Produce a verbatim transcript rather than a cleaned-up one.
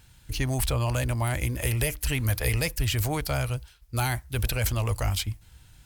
Je hoeft dan alleen nog maar in elektri- met elektrische voertuigen naar de betreffende locatie.